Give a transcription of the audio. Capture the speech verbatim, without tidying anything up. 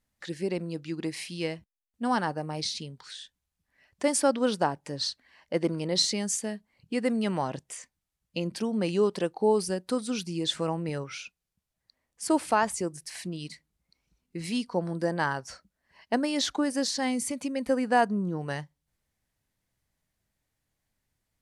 escrever a minha biografia, não há nada mais simples. Tem só duas datas, a da minha nascença e a da minha morte. Entre uma e outra coisa, todos os dias foram meus. Sou fácil de definir. Vi como um danado. Amei as coisas sem sentimentalidade nenhuma.